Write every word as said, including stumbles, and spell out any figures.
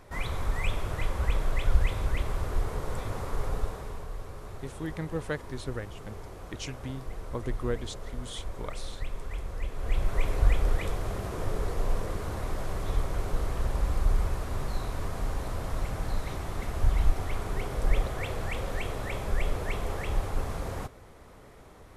If we can perfect this arrangement, it should be of the greatest use to us.